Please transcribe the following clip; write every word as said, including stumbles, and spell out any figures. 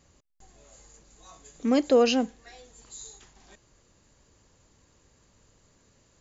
мы тоже